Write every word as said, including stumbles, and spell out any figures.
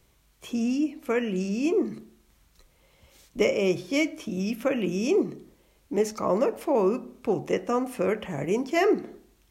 Tid for lin. Det er ikke tid for lin. Vi skal nok få opp potetene før helgen kommer.